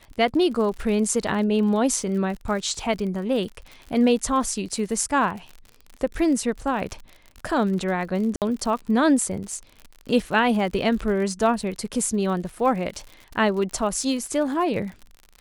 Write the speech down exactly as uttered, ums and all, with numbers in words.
Let me go, Prince, that I may moisten my parched head in the lake, and may toss you to the sky." The Prince replied, "Come, Dragon, don't talk nonsense. If I had the Emperor's daughter to kiss me on the forehead, I would toss you still higher."